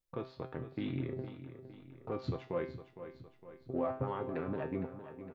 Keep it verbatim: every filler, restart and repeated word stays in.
قصة كان في قصة شوية. وأفلام عادل إمام القديمة